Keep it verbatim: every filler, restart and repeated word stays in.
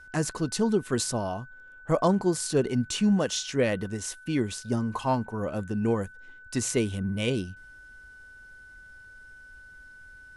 As Clotilda foresaw, her uncle stood in too much dread of this fierce young conqueror of the north to say him nay.